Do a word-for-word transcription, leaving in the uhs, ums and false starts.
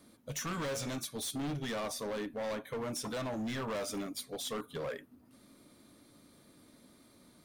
A true resonance will smoothly oscillate while a coincidental near resonance will circulate.